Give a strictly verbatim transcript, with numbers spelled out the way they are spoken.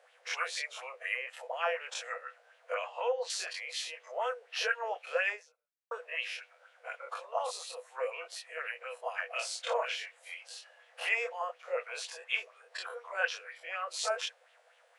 Waiting for me for my return, the whole city seemed one general blaze of the nation, and the Colossus of Rhodes, hearing of my astonishing feats, came on purpose to England to congratulate me on such